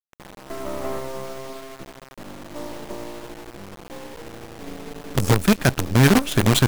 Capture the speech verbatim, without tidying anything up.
δώδεκα το μέρος ενός